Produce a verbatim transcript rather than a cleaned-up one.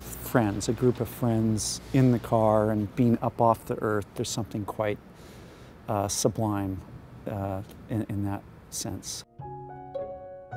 friends, a group of friends in the car and being up off the earth. There's something quite uh, sublime uh, in, in that sense.